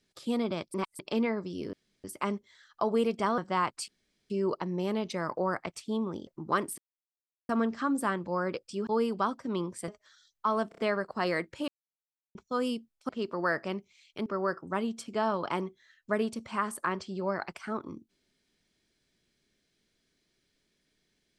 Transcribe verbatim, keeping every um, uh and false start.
candidates and interviews, and a way to delegate that to a manager or a team lead. Once someone comes on board, do you employee welcoming with all of their required pay, employee paperwork and, and paperwork ready to go and ready to pass on to your accountant?